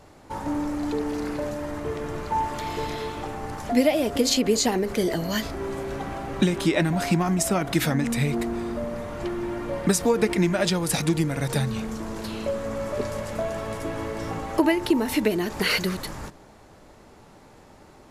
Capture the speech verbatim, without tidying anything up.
برأيك كل شيء بيرجع مثل الأول؟ ليكي أنا مخي ما عم يستوعب كيف عملت هيك، بس بودك إني ما أتجاوز حدودي مرة تانية. وبلكي ما في بيناتنا حدود.